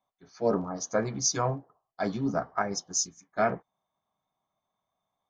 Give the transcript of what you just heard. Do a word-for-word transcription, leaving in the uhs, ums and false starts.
que forma esta división ayuda a especificar